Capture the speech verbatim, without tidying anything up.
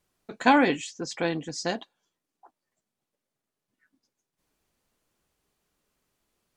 "For courage," the stranger said.